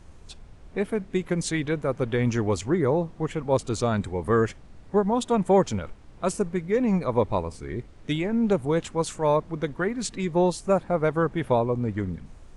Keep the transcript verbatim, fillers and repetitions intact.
If it be conceded that the danger was real, which it was designed to avert, were most unfortunate, as the beginning of a policy, the end of which was fraught with the greatest evils that have ever befallen the Union.